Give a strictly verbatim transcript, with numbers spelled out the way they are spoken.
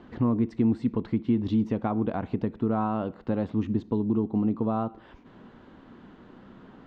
technologicky musí podchytit, říct, jaká bude architektura, které služby spolu budou komunikovat.